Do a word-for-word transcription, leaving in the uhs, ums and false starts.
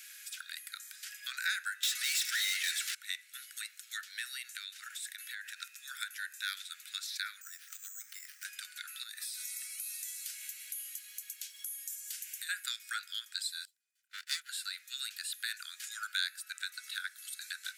their makeup. On average, these free agents were paid one point four million dollars compared to the four hundred thousand dollars plus salary for the rookies that took their place. N F L front offices were obviously willing to spend on quarterbacks, defensive tackles, and defensive